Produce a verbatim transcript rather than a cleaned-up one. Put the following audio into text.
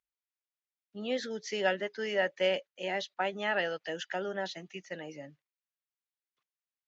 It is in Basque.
Inoiz gutxi galdetu didate ea espainiar edota euskalduna sentitzen naizen.